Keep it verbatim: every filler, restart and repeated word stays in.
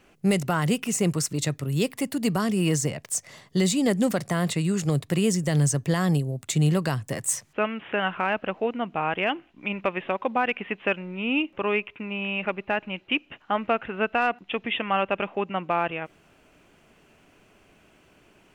Med barje, ki se jim posveča projekt, je tudi barje Jezerc. Leži na dnu vrtača južno od Prezida na Zaplani v občini Logatec. Tam se nahaja prehodno barje in pa visoko barje, ki sicer ni projektni habitatni tip, ampak za ta, če opišem malo ta prehodna barja.